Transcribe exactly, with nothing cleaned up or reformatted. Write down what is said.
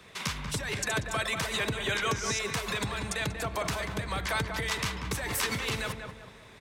Shake that body, cause you know you look neat. Them on them top up like them a concrete. Sexy me,